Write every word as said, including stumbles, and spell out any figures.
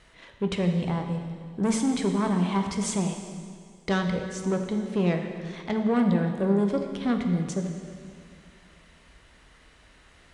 returned the abbé. "Listen to what I have to say." Dantes looked in fear and wonder at the livid countenance of